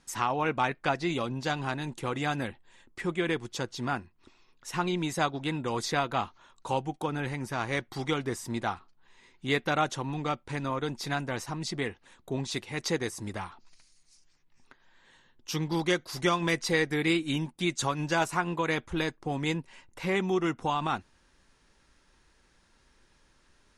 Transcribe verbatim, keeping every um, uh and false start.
사월 말까지 연장하는 결의안을 표결에 붙였지만 상임이사국인 러시아가 거부권을 행사해 부결됐습니다. 이에 따라 전문가 패널은 지난달 삼십일 공식 해체됐습니다. 중국의 국영 매체들이 인기 전자상거래 플랫폼인 테무를 포함한